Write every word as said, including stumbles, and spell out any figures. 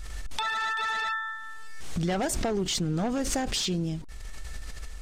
Для вас получено новое сообщение.